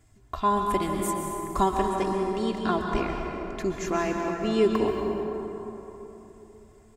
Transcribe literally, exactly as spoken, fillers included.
Confidence. Confidence that you need out there to drive a vehicle.